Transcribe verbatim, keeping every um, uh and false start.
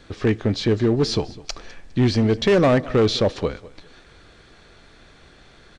the frequency of your whistle using the T L I Crow software.